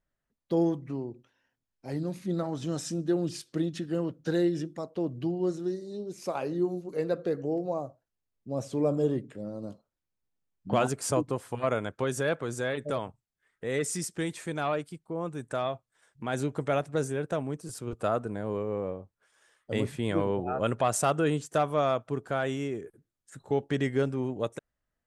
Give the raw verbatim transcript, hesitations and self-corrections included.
todo. Aí no finalzinho assim deu um sprint, ganhou três, empatou duas e saiu, ainda pegou uma, uma Sul-Americana. Mas Quase que saltou fora, né? Pois é, pois é, então. É esse sprint final aí que conta e tal. Mas o Campeonato Brasileiro tá muito disputado, né? O, é muito enfim, o, o complicado. ano passado a gente tava por cair, ficou perigando o